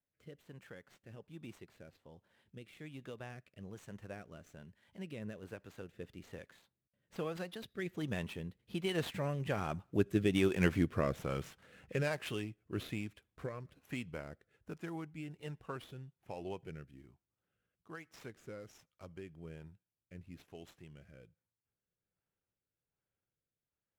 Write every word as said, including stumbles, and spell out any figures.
tips and tricks to help you be successful, make sure you go back and listen to that lesson. And again, that was episode fifty-six. So as I just briefly mentioned, he did a strong job with the video interview process and actually received prompt feedback that there would be an in-person follow-up interview. Great success, a big win, and he's full steam ahead.